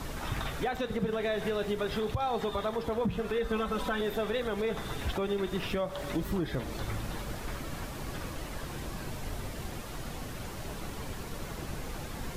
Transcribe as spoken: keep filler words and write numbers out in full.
Я все-таки предлагаю сделать небольшую паузу, потому что, в общем-то, если у нас останется время, мы что-нибудь еще услышим.